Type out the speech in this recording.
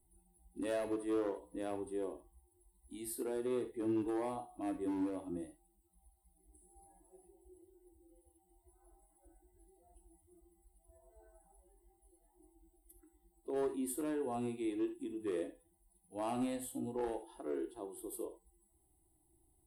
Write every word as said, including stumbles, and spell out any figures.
내 아버지여 내 아버지여 이스라엘의 병거와 마병이여 하매 또 이스라엘 왕에게 이르되 왕의 손으로 활을 잡으소서.